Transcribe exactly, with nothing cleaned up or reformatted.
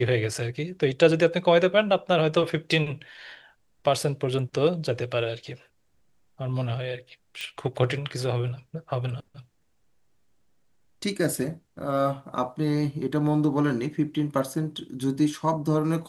হয়ে গেছে আর কি। তো এটা যদি আপনি কমাইতে পারেন আপনার হয়তো ফিফটিন পার্সেন্ট পর্যন্ত যেতে পারে আর কি, আমার মনে হয় আর কি। খুব কঠিন কিছু হবে না, হবে না। ঠিক আছে। আহ, আপনি এটা মন্দ বলেননি, ফিফটিন পার্সেন্ট যদি সব ধরনের